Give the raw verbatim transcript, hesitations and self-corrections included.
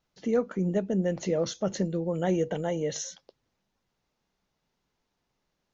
Guztiok independentzia ospatzen dugu nahi eta nahi ez.